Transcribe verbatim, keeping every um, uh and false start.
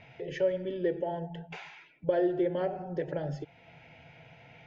Joinville-le-Pont, Val-de-Marne de Francia.